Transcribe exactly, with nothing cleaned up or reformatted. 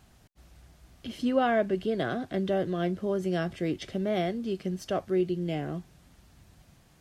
If you are a beginner and don't mind pausing after each command, you can stop reading now.